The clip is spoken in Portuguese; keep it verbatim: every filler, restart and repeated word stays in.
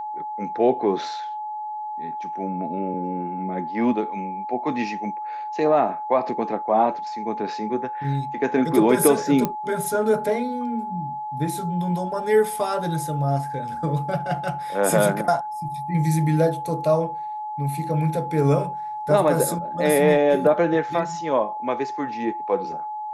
com poucos, tipo um, um, uma guilda, um pouco de, um, sei lá, quatro contra quatro, cinco contra cinco, E fica eu tranquilo. tô Ou então, pensando, eu assim, tô pensando até em ver se eu não dou uma nerfada nessa máscara, não. Se aham. ficar, se tem invisibilidade total, não fica muito apelão. Não, Tava mas pensando mais se é, meter, dá pra nerfar meter assim, ó, uma vez por dia que pode usar.